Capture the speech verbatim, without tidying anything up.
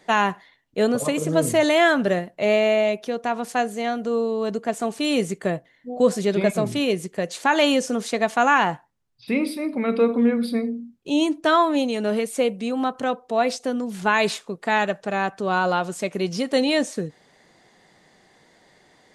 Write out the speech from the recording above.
Tá. Eu não Fala sei pra se você mim. lembra, é, que eu estava fazendo educação física, curso de educação Sim, física. Te falei isso, não chega a falar? sim, sim, comentou comigo, sim. Então, menino, eu recebi uma proposta no Vasco, cara, para atuar lá. Você acredita nisso?